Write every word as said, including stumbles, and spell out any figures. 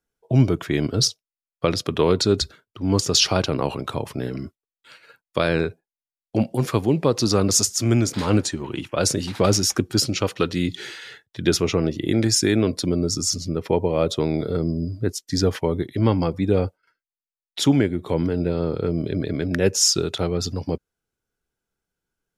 unbequem ist, weil das bedeutet, du musst das Scheitern auch in Kauf nehmen. Weil um unverwundbar zu sein, das ist zumindest meine Theorie. Ich weiß nicht, ich weiß, es gibt Wissenschaftler, die die das wahrscheinlich ähnlich sehen und zumindest ist es in der Vorbereitung ähm, jetzt dieser Folge immer mal wieder zu mir gekommen in der ähm, im, im, im Netz, äh, teilweise nochmal